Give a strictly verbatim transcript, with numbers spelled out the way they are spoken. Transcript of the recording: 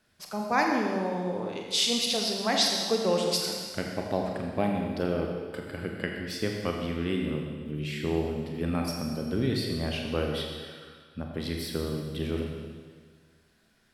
В компанию, чем сейчас занимаешься, на какой должности? Как попал в компанию, да, как, как как и все, по объявлению, еще в двенадцатом году, если не ошибаюсь, на позицию дежурного.